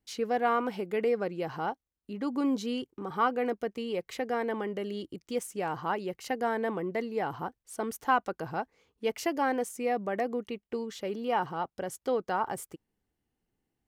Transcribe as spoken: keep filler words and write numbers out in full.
शिवराम हेगडेवर्यः इडुगुञ्जी महागणपति यक्षगानमण्डली इत्यस्याः यक्षगान मण्डल्याः संस्थापकः, यक्षगानस्य बडगुटिट्टु शैल्याः प्रस्तोता अस्ति।